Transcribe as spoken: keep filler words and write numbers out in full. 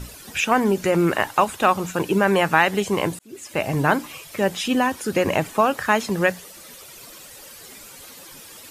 schon mit dem Auftauchen von immer mehr weiblichen M Cs verändern, gehört Sheila zu den erfolgreichen Rap